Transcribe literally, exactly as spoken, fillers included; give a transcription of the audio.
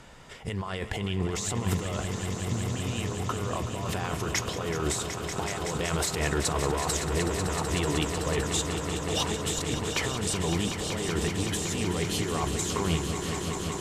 in my opinion, were some of the mediocre, above-average players by Alabama standards on the roster. They were not the elite players. Ohio State returns an elite player that you see right here on the screen.